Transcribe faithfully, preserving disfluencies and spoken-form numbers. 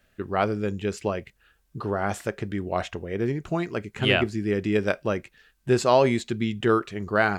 rather than just like grass that could be washed away at any point. Like it kind of yeah. gives you the idea that like this all used to be dirt and grass,